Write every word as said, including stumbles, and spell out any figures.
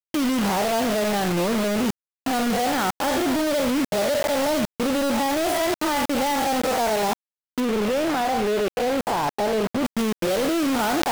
ಈ ಧಾರಾವಾಹಿಗಳನ್ನ ನೋಡಿ ನೋಡಿ ಆದ್ರೂ ದೂರಲ್ಲಿ ಜಗತ್ತೆಲ್ಲ ಇದ್ರ ವಿರುದ್ಧನೇ ಹಾಕಿದೆ ಅಂತ ಅನ್ಕೋತಾರಲ್ಲ. ಇವ್ರಿಗೆ ಮಾಡೋದು ಬೇರೆ ಕೆಲಸ, ತಲೆ ಬುದ್ಧಿ ಎರಡೂ ಇನ್ನು ಅಂತ